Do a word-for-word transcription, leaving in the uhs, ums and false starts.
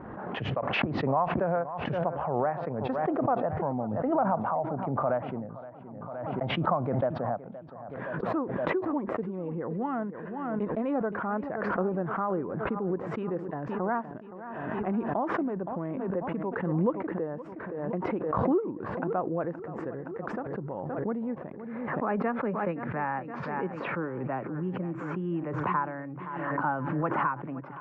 to stop chasing after her, to stop harassing her. Just think about that for a moment. Think about how powerful Kim Kardashian is. And she can't get that to happen. So two points that he made here. One, in any other context other than Hollywood, people would see this as harassment. And he also made the point that people can look at this and take clues about what is considered acceptable. What do you think? Well, I definitely think that it's true that we can see this pattern of what's happening